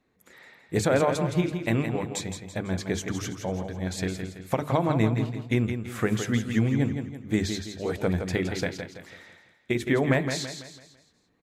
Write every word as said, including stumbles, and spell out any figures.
Ja, så er der også en helt anden grund til, at man skal studse over den her selfie. For der kommer nemlig en Friends Reunion, hvis rygterne taler sandt. H B O Max